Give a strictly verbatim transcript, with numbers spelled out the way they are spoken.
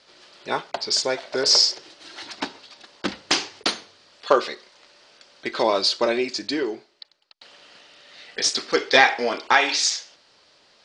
Yeah, just like this. Perfect. Because what I need to do is to put that on ice